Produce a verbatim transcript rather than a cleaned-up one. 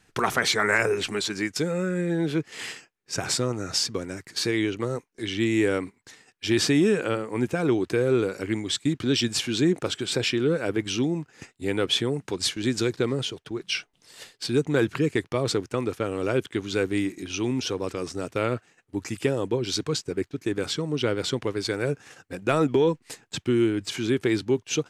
professionnel. Je me suis dit, tiens, je... ça sonne en Cibonac. Sérieusement, j'ai, euh, j'ai essayé, euh, on était à l'hôtel à Rimouski, puis là, j'ai diffusé, parce que sachez-le, avec Zoom, il y a une option pour diffuser directement sur Twitch. Si vous êtes mal pris à quelque part, ça vous tente de faire un live, que vous avez Zoom sur votre ordinateur, vous cliquez en bas, je ne sais pas si c'est avec toutes les versions, moi j'ai la version professionnelle, mais dans le bas, tu peux diffuser Facebook, tout ça.